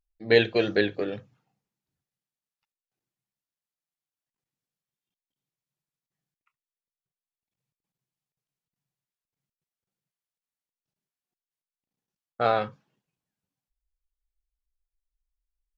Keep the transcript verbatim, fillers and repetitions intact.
बिल्कुल, बिल्कुल। हाँ।